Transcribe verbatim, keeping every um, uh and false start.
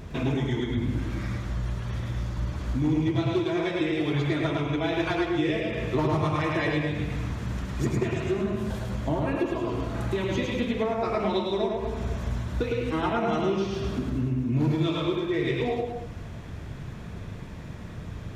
Nun dibantu dah kan dia, urus yang tak berdebat dah kan dia, lalu apa kaitan ini? Orang itu yang mesti kita perhatikan orang orang, tu orang manus, mungkin nak lalu dia itu